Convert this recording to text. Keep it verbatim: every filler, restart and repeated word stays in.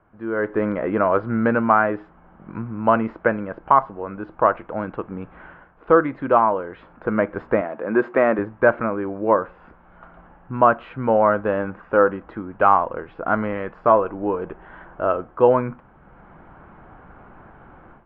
do everything, you know, as minimized money spending as possible. And this project only took me thirty-two dollars to make the stand, and this stand is definitely worth much more than thirty-two dollars. I mean, it's solid wood. Uh, going